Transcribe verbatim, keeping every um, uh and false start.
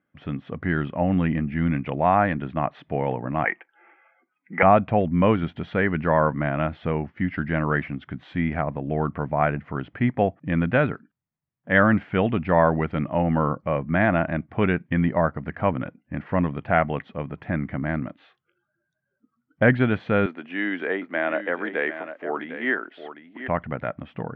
substance appears only in June and July and does not spoil overnight. God told Moses to save a jar of manna so future generations could see how the Lord provided for his people in the desert. Aaron filled a jar with an omer of manna and put it in the Ark of the Covenant, in front of the tablets of the Ten Commandments. Exodus says the Jews ate manna every day for forty years. We talked about that in the story.